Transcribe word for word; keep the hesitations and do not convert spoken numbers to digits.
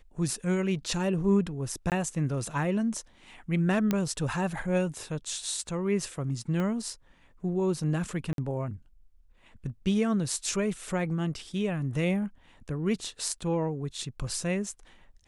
whose early childhood was passed in those islands, remembers to have heard such stories from his nurse, who was an African-born. But beyond a stray fragment here and there, the rich store which she possessed